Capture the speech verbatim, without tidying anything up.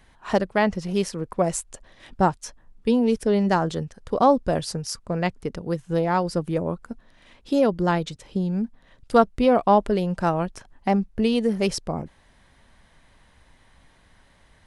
had granted his request, but, being little indulgent to all persons connected with the House of York, he obliged him to appear openly in court and plead his part.